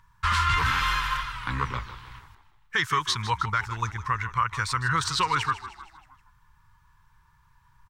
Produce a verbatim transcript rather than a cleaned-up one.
And good luck. Hey folks, and welcome back to the Lincoln Project Podcast. I'm your host, as always, Rick.